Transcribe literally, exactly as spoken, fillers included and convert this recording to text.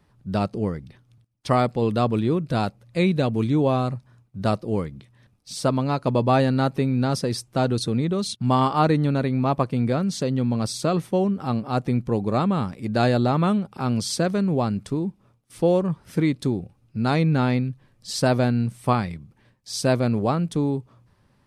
dot org. w w w dot a w r dot org. Sa mga kababayan nating nasa Estados Unidos, maaari nyo na ring mapakinggan sa inyong mga cellphone ang ating programa. Idaya lamang ang seven one two, four three two, nine nine seven five. seven one two,